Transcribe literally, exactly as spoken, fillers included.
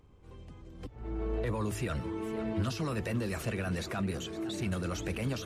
Evolución. No solo depende de hacer grandes cambios, sino de los pequeños